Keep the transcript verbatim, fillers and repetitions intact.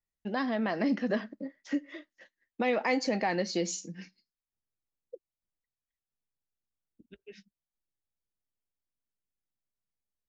那还蛮那个的，蛮有安全感的学习。